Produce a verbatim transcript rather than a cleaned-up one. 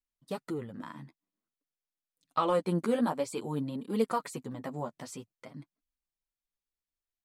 ja kylmään. Aloitin kylmävesiuinnin yli kaksikymmentä vuotta sitten.